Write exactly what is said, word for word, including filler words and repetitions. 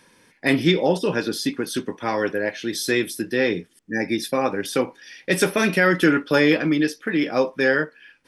And he also has a secret superpower that actually saves the day, Maggie's father. So it's a fun character to play. I mean, it's pretty out there,